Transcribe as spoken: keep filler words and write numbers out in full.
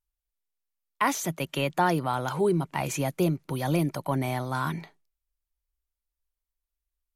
Ässä tekee taivaalla huimapäisiä temppuja lentokoneellaan.